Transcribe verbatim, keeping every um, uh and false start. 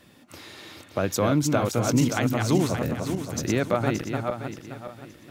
Weil Solms ja, darf das nicht einfach so sein. Das Ehepaar hat